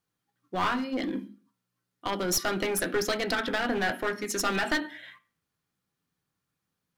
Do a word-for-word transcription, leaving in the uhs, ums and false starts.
why and all those fun things that Bruce Lincoln talked about in that fourth thesis on method.